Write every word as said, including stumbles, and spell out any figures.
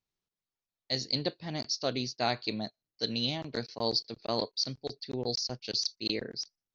As independent studies document, the Neanderthals developed simple tools such as spears.